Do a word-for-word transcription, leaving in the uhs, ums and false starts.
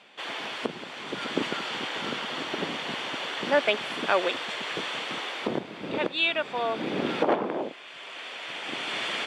No thanks. Oh wait. You have beautiful